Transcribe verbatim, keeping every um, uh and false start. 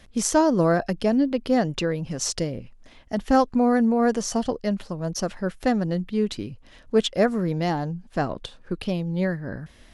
He saw Laura again and again during his stay, and felt more and more the subtle influence of her feminine beauty, which every man felt who came near her.